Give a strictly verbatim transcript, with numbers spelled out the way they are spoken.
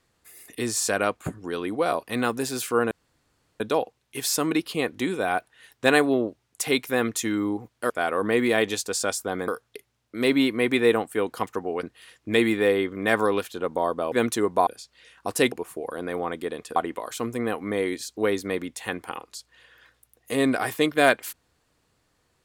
is set up really well. And now this is for an adult. If somebody can't do that, then I will take them to that, or maybe I just assess them, and maybe maybe they don't feel comfortable with, maybe they've never lifted a barbell. Them to a body. I'll take before, and they want to get into body bar, something that weighs weighs maybe ten pounds, and I think that